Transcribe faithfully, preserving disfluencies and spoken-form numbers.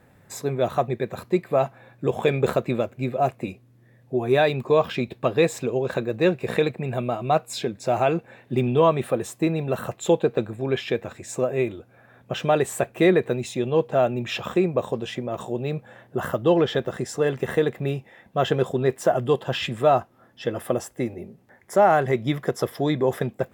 עשרים ואחת מפתח תקווה, לוחם בחטיבת גבעתי. הוא היה עם כוח שהתפרס לאורך הגדר כחלק מן המאמץ של צה"ל למנוע מפלסטינים לחצות את הגבול לשטח ישראל. משמע לסכל את הניסיונות הנמשכים בחודשים האחרונים לחדור לשטח ישראל כחלק ממה שמכונה צעדות השיבה של הפלסטינים. צה"ל הגיב כצפוי באופן תקף